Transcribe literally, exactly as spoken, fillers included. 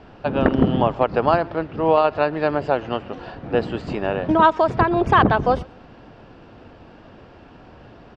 Un număr foarte mare pentru a transmite mesajul nostru de susținere. Nu a fost anunțat, a fost